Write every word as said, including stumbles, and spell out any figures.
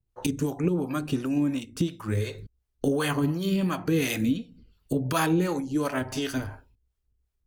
itwok lobo ma kilwongo ni Tigray oweko nyinge maber ni obale oyot atika.